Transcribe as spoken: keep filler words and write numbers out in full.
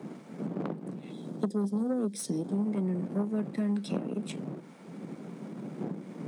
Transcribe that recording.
It was no more exciting than an overturned carriage.